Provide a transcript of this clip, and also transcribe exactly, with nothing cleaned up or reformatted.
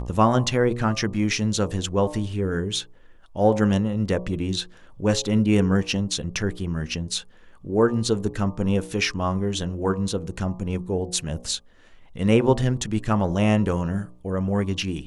The voluntary contributions of his wealthy hearers, aldermen and deputies, West India merchants and Turkey merchants, wardens of the Company of Fishmongers and wardens of the Company of Goldsmiths, enabled him to become a landowner or a mortgagee.